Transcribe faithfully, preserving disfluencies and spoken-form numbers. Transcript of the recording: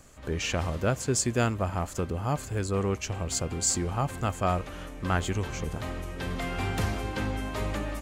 به شهادت رسیدن و هفتاد و هفت هزار و چهارصد و سی و هفت نفر مجروح شدند.